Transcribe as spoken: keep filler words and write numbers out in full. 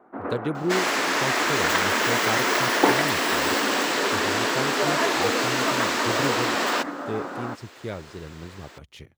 دی ڈِبروٗ cycle national park چھےٚ پرٛٲنۍ park یۄس ہندوستانَس منٛز آسام کٮ۪ن ڈِبروٗ گڑھ تہٕ تنسُکیا ضلعن منٛز واقعہ چھےٚ۔